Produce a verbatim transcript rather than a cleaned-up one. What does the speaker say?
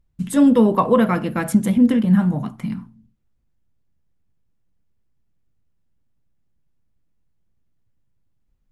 집중도가 오래 가기가 진짜 힘들긴 한 것 같아요.